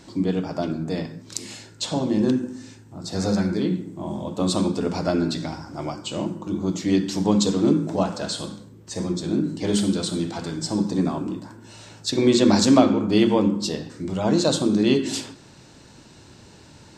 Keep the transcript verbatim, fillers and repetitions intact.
분배를 받았는데 처음에는 제사장들이 어떤 성읍들을 받았는지가 나왔죠. 그리고 그 뒤에 두 번째로는 고앗 자손, 세 번째는 게르손 자손이 받은 성읍들이 나옵니다. 지금 이제 마지막으로 네 번째 므라리 자손들이